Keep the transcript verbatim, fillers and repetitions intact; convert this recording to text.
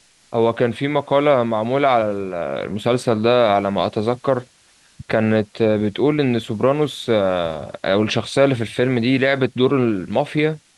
هو كان في مقالة معمولة على المسلسل ده على ما أتذكر، كانت بتقول إن سوبرانوس آه، أو الشخصية اللي في الفيلم دي لعبت دور المافيا